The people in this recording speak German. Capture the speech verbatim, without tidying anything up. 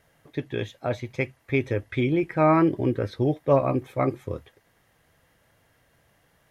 durch Architekt Peter Pelikan und das Hochbauamt Frankfurt.